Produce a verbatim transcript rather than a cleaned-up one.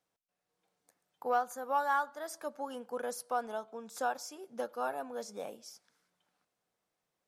Qualssevol altres que puguin correspondre al Consorci d'acord amb les lleis.